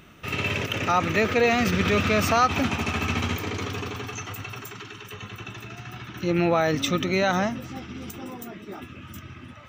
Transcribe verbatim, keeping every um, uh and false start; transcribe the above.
आप देख रहे हैं इस वीडियो के साथ। ये मोबाइल छूट गया है।